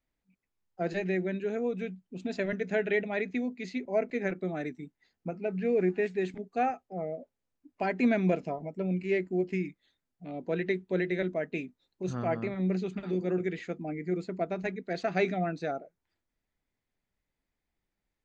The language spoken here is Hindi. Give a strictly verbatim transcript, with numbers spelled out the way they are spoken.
अजय देवगन जो है वो जो उसने सेवेंटी थर्ड रेड मारी थी वो किसी और के घर पे मारी थी। मतलब जो रितेश देशमुख का पार्टी मेंबर था, मतलब उनकी एक वो थी पॉलिटिक पॉलिटिकल पार्टी, उस हाँ पार्टी हाँ। मेंबर से उसने दो करोड़ की रिश्वत मांगी थी और उसे पता था कि पैसा हाई कमांड से आ रहा है।